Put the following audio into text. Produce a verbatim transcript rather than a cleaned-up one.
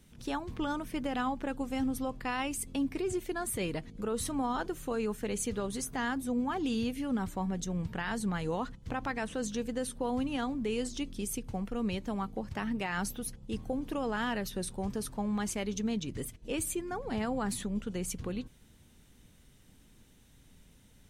que é um plano federal para governos locais em crise financeira. Grosso modo, foi oferecido aos estados um alívio na forma de um prazo maior para pagar suas dívidas com a União, desde que se comprometam a cortar gastos e controlar as suas contas com uma série de medidas. Esse não é o assunto desse político.